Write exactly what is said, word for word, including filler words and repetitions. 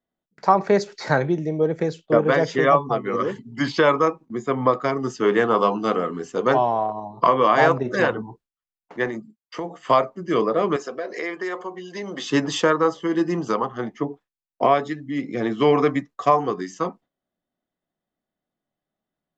Tam fast food yani bildiğim böyle fast food Ya ben doyuracak şey şeyden anlamıyorum. bahsediyoruz. Dışarıdan mesela makarna söyleyen adamlar var mesela. Ben Aa, abi ben de hayatta hiç yani, yapamam. yani çok farklı diyorlar ama mesela ben evde yapabildiğim bir şey dışarıdan söylediğim zaman hani çok acil bir yani zorda bir kalmadıysam